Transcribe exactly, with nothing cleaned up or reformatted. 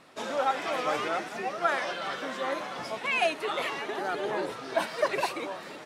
Hey, today.